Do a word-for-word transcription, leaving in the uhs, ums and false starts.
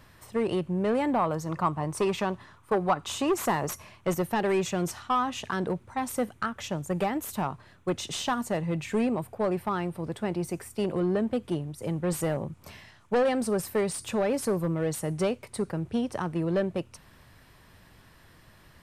thirty-eight million dollars in compensation for what she says is the Federation's harsh and oppressive actions against her, which shattered her dream of qualifying for the twenty sixteen Olympic Games in Brazil. Williams was first choice over Marissa Dick to compete at the Olympic